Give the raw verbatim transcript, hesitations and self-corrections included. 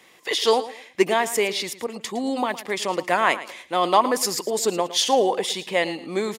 official, the guy says she's putting too much pressure on the guy. Now, Anonymous is also not sure if she can move